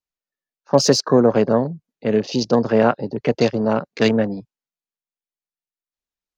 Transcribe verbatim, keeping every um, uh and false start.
Francesco Loredan est le fils d'Andrea et de Caterina Grimani.